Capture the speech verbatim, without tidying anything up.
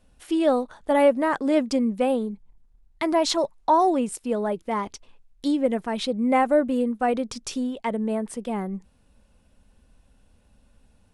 feel that I have not lived in vain, and I shall always feel like that, even if I should never be invited to tea at a manse again.